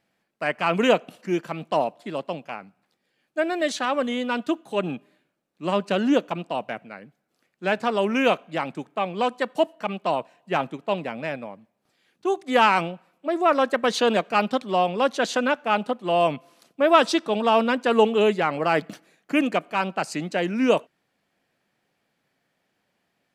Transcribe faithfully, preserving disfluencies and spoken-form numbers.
แต่การเลือกคือคำตอบที่เราต้องการดังนั้นในเช้าวันนี้นั้นทุกคนเราจะเลือกคำตอบแบบไหนและถ้าเราเลือกอย่างถูกต้องเราจะพบคำตอบอย่างถูกต้องอย่างแน่นอนทุกอย่างไม่ว่าเราจะเผชิญกับการทดลองเราจะชนะการทดลองไม่ว่าชีวิตของเรานั้นจะลงเอยอย่างไรขึ้นกับการตัดสินใจเลือก